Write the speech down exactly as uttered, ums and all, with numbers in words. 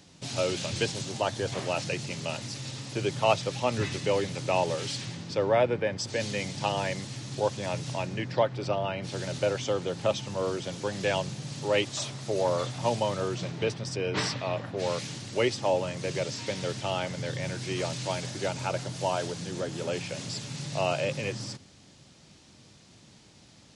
Imposed on businesses like this over the last eighteen months to the cost of hundreds of billions of dollars. So rather than spending time working on, on new truck designs that are going to better serve their customers and bring down rates for homeowners and businesses uh, for waste hauling, they've got to spend their time and their energy on trying to figure out how to comply with new regulations. Uh, and it's